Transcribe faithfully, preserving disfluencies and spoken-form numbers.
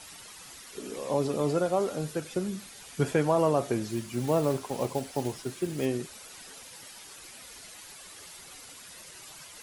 En, en général, Inception me fait mal à la tête. J'ai du mal à, le com- à comprendre ce film et